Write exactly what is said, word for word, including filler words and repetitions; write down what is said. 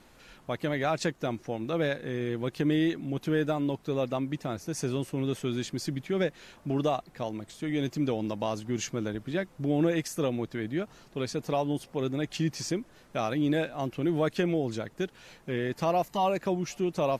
Vakeme gerçekten formda ve e, Vakeme'yi motive eden noktalardan bir tanesi de sezon sonunda sözleşmesi bitiyor ve burada kalmak istiyor. Yönetim de onunla bazı görüşmeler yapacak. Bu onu ekstra motive ediyor. Dolayısıyla Trabzonspor adına kilit isim yarın yine Anthony Vakeme olacaktır. E, taraftara kavuştu, taraftar